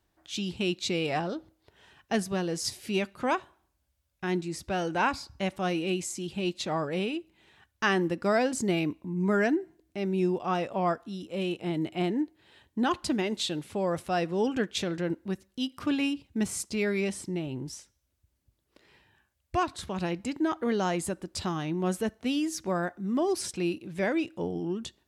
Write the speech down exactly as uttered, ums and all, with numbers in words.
G H A L, as well as Fiachra, and you spell that F I A C H R A, and the girl's name Muireann, M U I R E A N N, not to mention four or five older children with equally mysterious names. But what I did not realise at the time was that these were mostly very old,